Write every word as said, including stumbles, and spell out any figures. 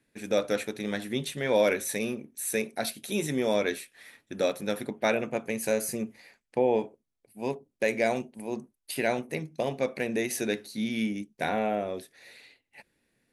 de Dota, eu acho que eu tenho mais de vinte mil horas, sem, sem, acho que quinze mil horas de Dota. Então eu fico parando pra pensar assim, pô, vou pegar um, vou tirar um tempão pra aprender isso daqui e tal.